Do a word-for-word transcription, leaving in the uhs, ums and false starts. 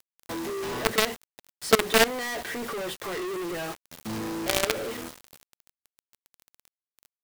Okay. So during that pre-chorus part, you're gonna go A,